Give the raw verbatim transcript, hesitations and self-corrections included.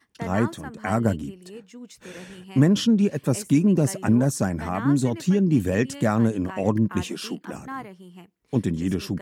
Streit und Ärger gibt. Menschen, die etwas gegen das Anderssein haben, sortieren die Welt gerne in ordentliche Schubladen. Und in jede Schublade